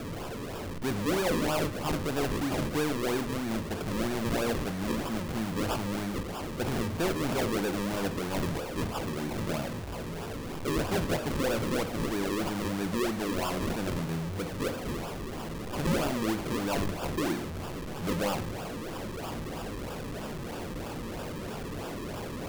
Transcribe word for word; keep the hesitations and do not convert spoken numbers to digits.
The real life controversy is still waging with the community of the nation conditioning, but it is certainly better that we know that the one that is happening today. It was just difficult as what to do and reveal the life and everything, but yes, someone needs to know to see the one.